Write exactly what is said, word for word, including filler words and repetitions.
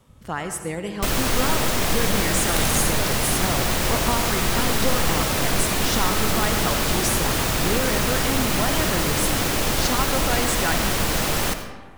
Is there to help you grow, whether you're selling silk and sew or offering outdoor outlets. Shopify helps you sell wherever and whatever you sell. Shopify's got you.